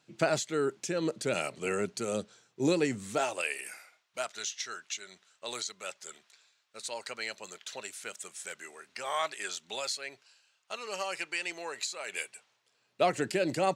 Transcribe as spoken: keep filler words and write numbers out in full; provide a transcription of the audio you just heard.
Pastor Tim Tapp there at uh, Lily Valley Baptist Church in Elizabethton. That's all coming up on the twenty-fifth of February. God is blessing. I don't know how I could be any more excited. Doctor Ken Kopp